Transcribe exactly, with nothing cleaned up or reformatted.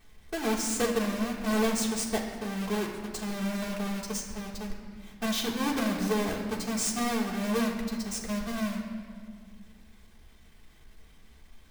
Phyllis said the no less respectful and grateful tone than Ada anticipated, and she even observed that he smiled and winked at his companion.